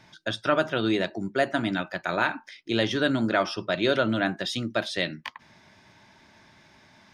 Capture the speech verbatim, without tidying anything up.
es troba traduïda completament al català i l'ajuda en un grau superior al noranta-cinc per cent.